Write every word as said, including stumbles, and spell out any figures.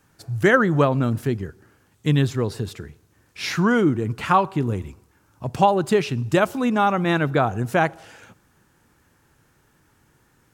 Very well-known figure in Israel's history. Shrewd and calculating. A politician. Definitely not a man of God. In fact,